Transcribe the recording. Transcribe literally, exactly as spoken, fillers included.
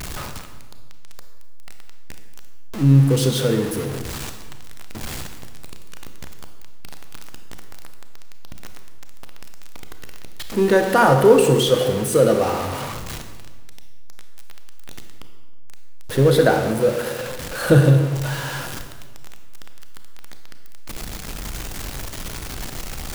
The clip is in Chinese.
嗯，不是车厘子。应该大多数是红色的吧？苹果是两个字。呵呵。